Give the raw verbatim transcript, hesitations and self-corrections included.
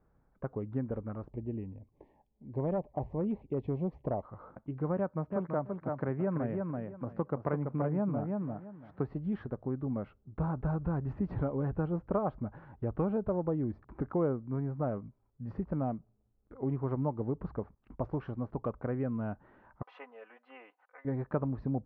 такое гендерное распределение, говорят о своих и о чужих страхах. И говорят настолько, настолько откровенно, откровенно, настолько проникновенно, что сидишь и такой думаешь, да, да, да, действительно, это же страшно, я тоже этого боюсь. Такое, ну не знаю, действительно, у них уже много выпусков, послушаешь настолько откровенное общение людей, к этому всему